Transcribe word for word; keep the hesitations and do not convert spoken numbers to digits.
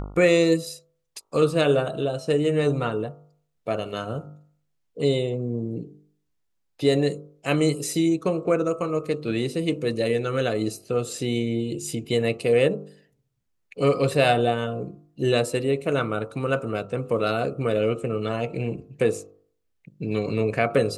Pues, o sea, la, la serie no es mala, para nada. Em, tiene, a mí sí concuerdo con lo que tú dices y pues ya viéndome la visto, sí, sí tiene que ver. O, o sea, la, la serie de Calamar como la primera temporada, como era algo que no nada, pues nu- nunca pensé.